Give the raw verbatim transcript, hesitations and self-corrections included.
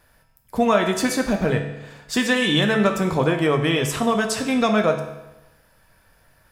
콩 아이디 칠칠팔팔님, 씨제이 이엔엠 같은 거대 기업이 산업에 책임감을 갖...